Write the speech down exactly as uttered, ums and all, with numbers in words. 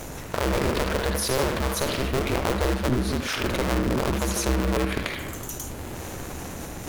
Das ist ja tatsächlich wirklich auch eine Musikstücke, man macht es sehr häufig.